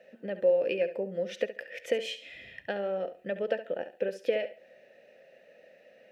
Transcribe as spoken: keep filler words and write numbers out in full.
nebo i jako muž, tak chceš, uh, nebo takhle, prostě